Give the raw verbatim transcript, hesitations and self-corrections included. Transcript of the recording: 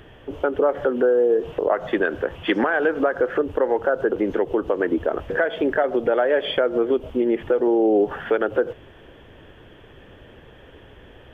pentru astfel de accidente. Și mai ales dacă sunt provocate dintr-o culpă medicală. Ca și în cazul de la Iași, ați văzut Ministerul Sănătății